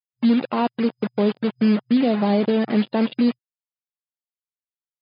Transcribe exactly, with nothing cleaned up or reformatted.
mundartlich gebräuchlichen Niederweide entstand schließlich